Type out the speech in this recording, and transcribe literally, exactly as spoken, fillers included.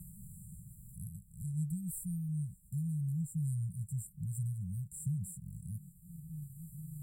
And I do feel alienation, it just doesn't even make sense.